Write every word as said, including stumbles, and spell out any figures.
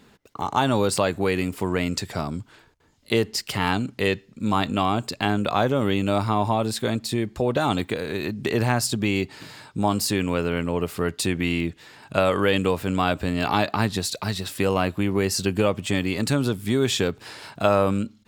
I know it's like waiting for rain to come. It can, it might not, and I don't really know how hard it's going to pour down. It it, it has to be monsoon weather in order for it to be uh, rained off, in my opinion. I, I just I just feel like we wasted a good opportunity in terms of viewership. Um,